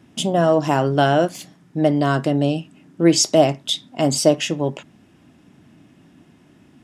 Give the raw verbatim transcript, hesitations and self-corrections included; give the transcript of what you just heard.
to know how love, monogamy, respect, and sexual